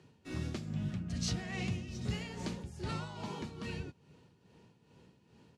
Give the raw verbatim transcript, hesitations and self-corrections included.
to change this.